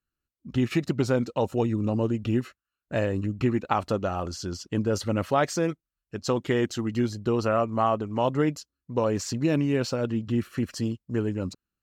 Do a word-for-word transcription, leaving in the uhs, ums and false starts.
give fifty percent of what you normally give, and you give it after dialysis. In this venlafaxine, it's okay to reduce the dose around mild and moderate, but in severe and E S R, you give fifty milligrams.